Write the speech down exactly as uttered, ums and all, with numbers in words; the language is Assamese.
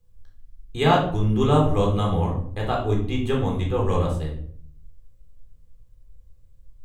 ইয়াত গুণ্ডোলাভ হ্ৰদ নামৰ এটা ঐতিহ্যমণ্ডিত হ্ৰদ আছে।